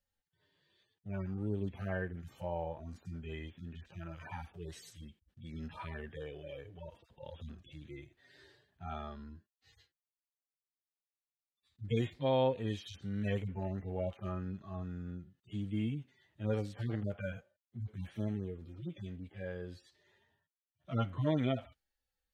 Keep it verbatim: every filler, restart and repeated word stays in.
when I'm really tired and fall on some days and just kind of halfway sleep the entire day away while football's on T V. Um, baseball is just mega boring to watch on, on T V. And I was talking about that with my family over the weekend because uh, growing up,